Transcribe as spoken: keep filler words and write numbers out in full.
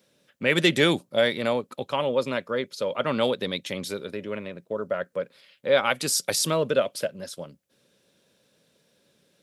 Maybe they do. Uh, you know, O'Connell wasn't that great, so I don't know what they make changes if they do anything in the quarterback. But yeah, I've just I smell a bit of upset in this one.